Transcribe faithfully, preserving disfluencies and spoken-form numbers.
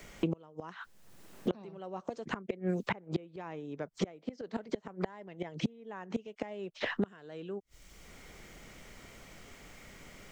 ติมุลาวะโรตีมุลาวะก็จะทำเป็นแผ่นใหญ่ๆแบบใหญ่ที่สุดเท่าที่จะทำได้เหมือนอย่างที่ร้านที่ใกล้ๆมหาลัยลูก